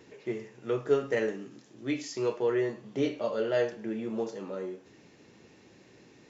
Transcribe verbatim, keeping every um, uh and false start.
okay local talent which Singaporean dead or alive do you most admire